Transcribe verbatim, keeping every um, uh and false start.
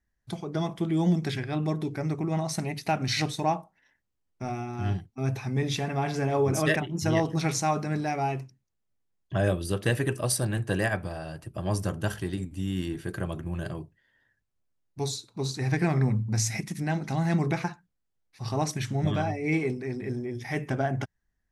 تفتح قدامك طول اليوم وانت شغال برضو الكلام ده كله. وانا اصلا عيني بتتعب من الشاشه بسرعه، فما مم. بتحملش يعني، ما عادش زي الاول. بس الاول كان عندي هي سبعة و12 ساعه قدام اللعب عادي. ايوه بالظبط، هي فكره اصلا ان انت لعبه تبقى مصدر دخل ليك، دي فكره مجنونه قوي. بص بص هي فكره مجنون، بس حته انها طالما هي مربحه فخلاص مش مهم بقى امم. ايه ال ال ال الحته بقى. انت